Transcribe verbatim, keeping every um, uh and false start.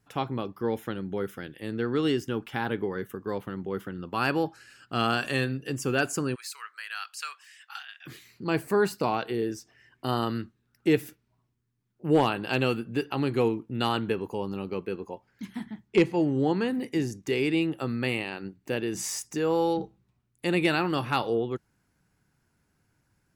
talking about girlfriend and boyfriend, and there really is no category for girlfriend and boyfriend in the Bible, uh, and and so that's something we sort of made up. So uh, my first thought is, um, if one, I know that th- I'm going to go non-biblical and then I'll go biblical. If a woman is dating a man that is still, and again, I don't know how old we're